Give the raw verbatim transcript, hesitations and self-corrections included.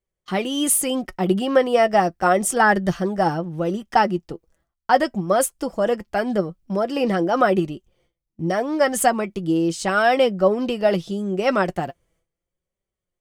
ಹಳೀ sync ಅಡಿಗಿಮನ್ಯಾಗ ಕಾಣಸ್ಲಾರ್ದ್ ಹಂಗ ವಳೀಕಾಗಿತ್ತು ಅದಕ್ ಮಸ್ತ್ ಹೊರಗ್ ತಂದ್ ಮೊದ್ಲಿನ್ಹಂಗ ಮಾಡಿರಿ, ನಂಗನಸ ಮಟ್ಟಿಗಿ ಶಾಣೆ ಗೌಂಡಿಗಳ್ ಹೀಂಗೇ ಮಾಡ್ತಾರ.